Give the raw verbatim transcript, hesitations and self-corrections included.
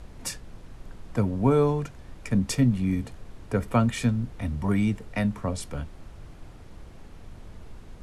the world continued to function and breathe and prosper.